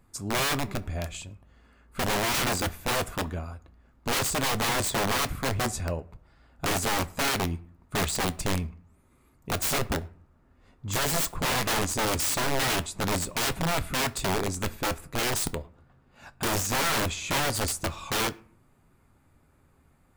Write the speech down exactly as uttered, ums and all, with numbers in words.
It's love and compassion. For the Lord is a faithful God. Blessed are those who wait for his help. Isaiah thirty, verse eighteen. It's simple. Jesus quoted Isaiah so much that is often referred to as the fifth gospel. Isaiah shows us the heart